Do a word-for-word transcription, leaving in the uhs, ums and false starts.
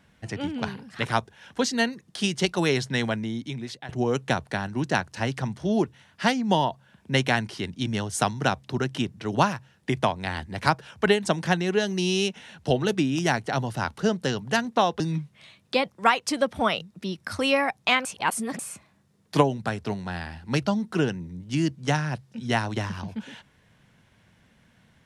น่าจะดีกว่านะครับเพราะฉะนั้น key takeaways ในวันนี้ English at Work กับการรู้จักใช้คำพูดให้เหมาะในการเขียนอีเมลสำหรับธุรกิจหรือว่าติดต่องานนะครับประเด็นสำคัญในเรื่องนี้ผมและบีอยากจะเอามาฝากเพิ่มเติมดังต่อไป Get right to the point be clear and honest ตรงไปตรงมาไม่ต้องเกริ่นยืดยาดยาวๆ